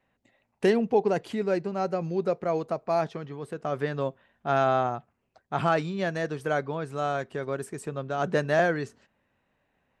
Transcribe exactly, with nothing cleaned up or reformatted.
Tem um pouco daquilo, aí do nada muda pra outra parte, onde você tá vendo a, a rainha, né, dos dragões lá, que agora eu esqueci o nome dela, a Daenerys.